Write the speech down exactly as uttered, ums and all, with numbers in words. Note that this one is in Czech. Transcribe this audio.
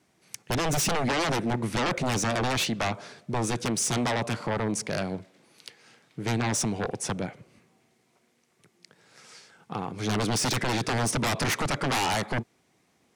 Jeden ze synů Joavi, vnuk velekněze Eliašiba, byl zetěm Sanbalata Choronského. Vyhnal jsem ho od sebe. A možná bychom si řekli, že tohle byla trošku taková jako